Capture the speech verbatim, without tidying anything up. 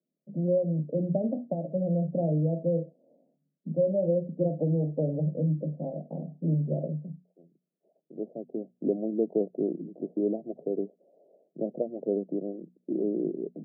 y en, en tantas partes de nuestra vida que yo no veo siquiera cómo podemos empezar a limpiar eso. O sea que lo muy loco es que inclusive las mujeres, nuestras mujeres tienen eh,